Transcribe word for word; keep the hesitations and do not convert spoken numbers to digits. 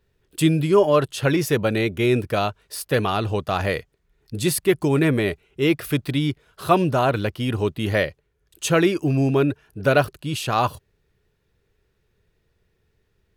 چندیوں اور چھڑی سے بنے گیند کا استعمال ہوتا ہے، جس کے کونے میں ایک فطری خم دار لکیر ہوتی ہے، چھڑی عموماً درخت کی شاخ